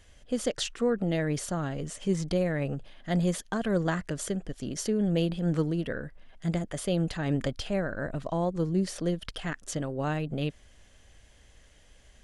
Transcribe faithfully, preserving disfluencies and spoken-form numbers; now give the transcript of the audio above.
His extraordinary size, his daring, and his utter lack of sympathy soon made him the leader, and at the same time the terror of all the loose-lived cats in a wide neighborhood.